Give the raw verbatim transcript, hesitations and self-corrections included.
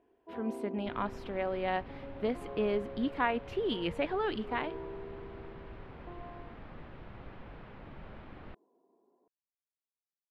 From Sydney, Australia. This is Ikai T. Say hello, Ikai.